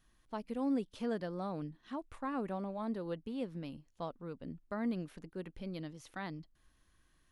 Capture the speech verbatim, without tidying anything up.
If I could only kill it alone, how proud Onawandah would be of me, thought Reuben, burning for the good opinion of his friend.